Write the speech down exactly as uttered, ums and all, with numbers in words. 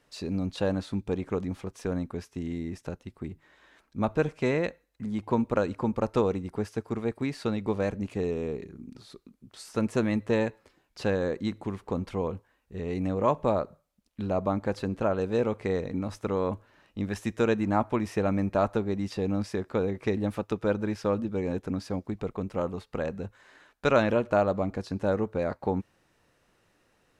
c- non c'è nessun pericolo di inflazione in questi stati qui, ma perché gli compra- i compratori di queste curve qui sono i governi che s- sostanzialmente c'è il curve control. E in Europa la banca centrale, è vero che il nostro investitore di Napoli si è lamentato che dice non si è co- che gli hanno fatto perdere i soldi perché hanno detto non siamo qui per controllare lo spread, però in realtà la banca centrale europea compra